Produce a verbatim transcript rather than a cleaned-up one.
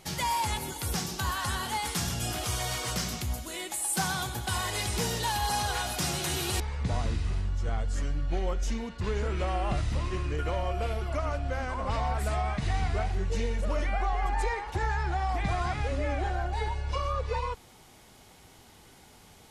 You thriller, it made all the gunmen holler. Refugees with bounty killer.